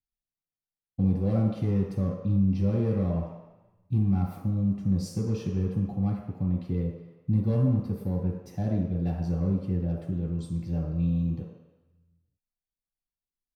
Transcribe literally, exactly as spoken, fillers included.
امیدوارم که تا اینجای راه این مفهوم تونسته باشه بهتون کمک بکنه که نگاه متفاوت تری به لحظه هایی که در طول روز میگذرونید